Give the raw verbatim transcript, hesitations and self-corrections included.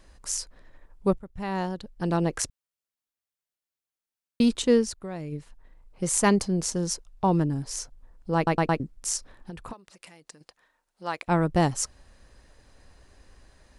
were prepared and unexpected. Speeches grave, his sentences ominous, like lights, and complicated, like arabesque.